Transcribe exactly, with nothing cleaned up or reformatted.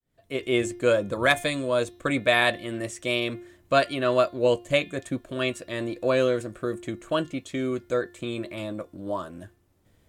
it is good. The reffing was pretty bad in this game, but you know what? We'll take the two points, and the Oilers improved to twenty-two, thirteen, and one.